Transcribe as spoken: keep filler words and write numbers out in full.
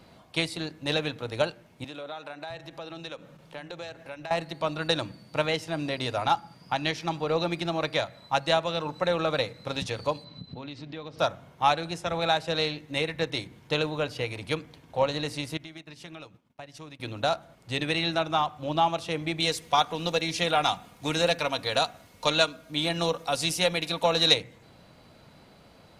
കേസിൽ നിലവിൽ പ്രതികൾ. ഇതിലൊരാൾ രണ്ടായിരത്തി പതിനൊന്നിലും രണ്ടുപേർ രണ്ടായിരത്തി പന്ത്രണ്ടിലും പ്രവേശനം നേടിയതാണ്. അന്വേഷണം പുരോഗമിക്കുന്ന മുറയ്ക്ക് അധ്യാപകർ ഉൾപ്പെടെയുള്ളവരെ പ്രതി ചേർക്കും. പോലീസ് ഉദ്യോഗസ്ഥർ ആരോഗ്യ സർവകലാശാലയിൽ നേരിട്ടെത്തി തെളിവുകൾ ശേഖരിക്കും. കോളേജിലെ സി സി ടി വി ദൃശ്യങ്ങളും പരിശോധിക്കുന്നുണ്ട്. ജനുവരിയിൽ നടന്ന മൂന്നാം വർഷ M B B S part ഒന്ന് പരീക്ഷയിലാണ് ഗുരുതര ക്രമക്കേട്. കൊല്ലം മീയണ്ണൂർ അസീസിയ മെഡിക്കൽ കോളേജിലെ